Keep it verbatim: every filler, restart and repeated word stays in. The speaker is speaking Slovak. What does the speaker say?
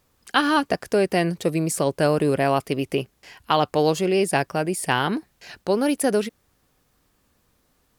Aha, tak to je ten, čo vymyslel teóriu relativity. Ale položil jej základy sám? Ponoriť sa do